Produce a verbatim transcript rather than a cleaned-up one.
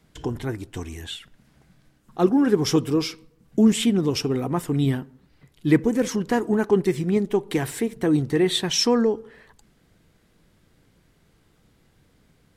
contradictorias. A algunos de vosotros, un sínodo sobre la Amazonía le puede resultar un acontecimiento que afecta o interesa solo